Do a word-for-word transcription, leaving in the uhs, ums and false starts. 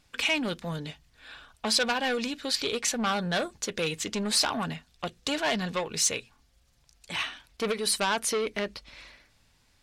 vulkanudbrudene. Og så var der jo lige pludselig ikke så meget mad tilbage til dinosaurerne, og det var en alvorlig sag. Ja, det vil jo svare til, at